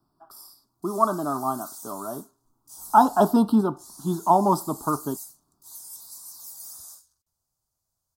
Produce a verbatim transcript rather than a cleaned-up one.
We want him in our lineup still, right? I, I think he's a he's almost the perfect